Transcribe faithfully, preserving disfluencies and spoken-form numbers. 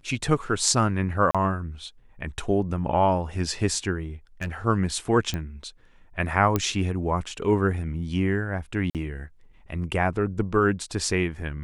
She took her son in her arms and told them all his history and her misfortunes, and how she had watched over him year after year and gathered the birds to save him,